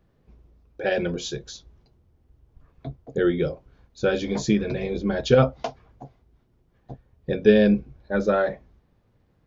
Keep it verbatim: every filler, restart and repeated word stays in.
pad number six. There we go. So as you can see, the names match up. And then as I